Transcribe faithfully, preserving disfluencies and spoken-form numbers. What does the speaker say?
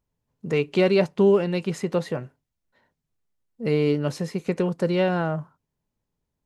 de qué harías tú en X situación. Eh, no sé si es que te gustaría.